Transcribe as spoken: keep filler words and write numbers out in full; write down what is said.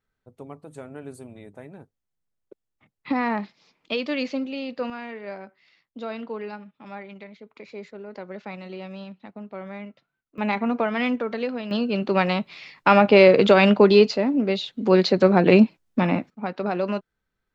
আর তোমার তো জার্নালিজম নিয়ে, তাই না? হ্যাঁ, এই তো রিসেন্টলি তোমার জয়েন করলাম। আমার ইন্টার্নশিপটা শেষ হলো, তারপরে ফাইনালি আমি এখন পার্মানেন্ট, মানে এখনো পার্মানেন্ট টোটালি হয়নি, কিন্তু মানে আমাকে জয়েন করিয়েছে। বেশ বলছে তো ভালোই, মানে হয়তো ভালো মতো